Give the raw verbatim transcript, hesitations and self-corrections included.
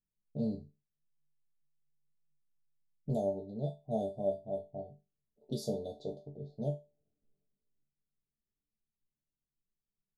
うん。なるほどね。はいはいはいはい。不起訴になっちゃうってことですね。